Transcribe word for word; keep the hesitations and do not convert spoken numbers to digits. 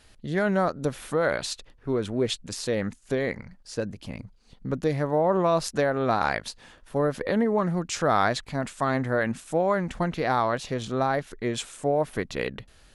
"You're not the first who has wished the same thing," said the king, "but they have all lost their lives, for if anyone who tries can't find her in four and twenty hours his life is forfeited."